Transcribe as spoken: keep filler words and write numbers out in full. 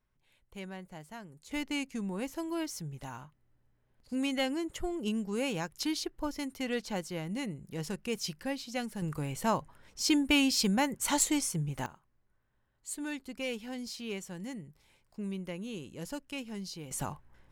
대만 사상 최대 규모의 선거였습니다. 국민당은 총 인구의 약 칠십 퍼센트를 차지하는 여섯 개 직할시장 선거에서 신베이 씨만 사수했습니다. 스물두 개 현시에서는 국민당이 여섯 개 현시에서,